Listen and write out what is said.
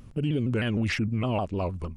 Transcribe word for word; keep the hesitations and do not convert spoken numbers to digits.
But even then we should not love them.